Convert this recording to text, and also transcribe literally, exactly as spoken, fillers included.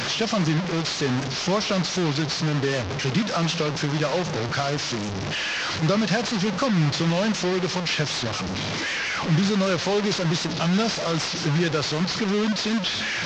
Stefan Wilpitz, den Vorstandsvorsitzenden der Kreditanstalt für Wiederaufbau, K f W. Und damit herzlich willkommen zur neuen Folge von Chefsachen. Und diese neue Folge ist ein bisschen anders, als wir das sonst gewöhnt sind.